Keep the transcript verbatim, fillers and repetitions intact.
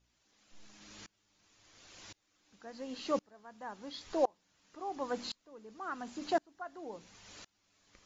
Покажи еще провода. Вы что, пробовать что ли? Мама, сейчас упаду.